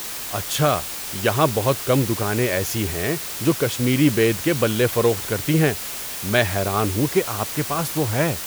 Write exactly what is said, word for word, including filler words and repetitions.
اچھا، یہاں بہت کم دکانیں ایسی ہیں جو کشمیری بید کے بلے فروخت کرتی ہیں۔ میں حیران ہوں کہ آپ کے پاس وہ ہے۔